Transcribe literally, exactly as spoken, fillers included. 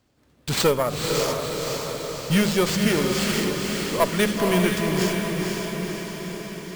to serve others. Use your skills to uplift communities